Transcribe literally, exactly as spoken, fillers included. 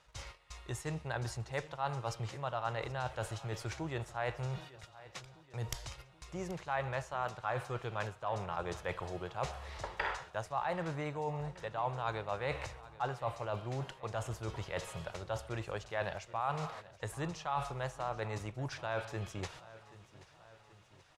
Ist hinten ein bisschen Tape dran, was mich immer daran erinnert, dass ich mir zu Studienzeiten mit diesem kleinen Messer drei Viertel meines Daumennagels weggehobelt habe. Das war eine Bewegung, der Daumennagel war weg, alles war voller Blut und das ist wirklich ätzend. Also das würde ich euch gerne ersparen. Es sind scharfe Messer, wenn ihr sie gut schleift, sind sie